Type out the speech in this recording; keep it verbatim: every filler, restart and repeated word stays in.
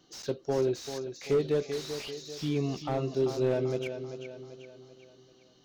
Suppose cadet team under the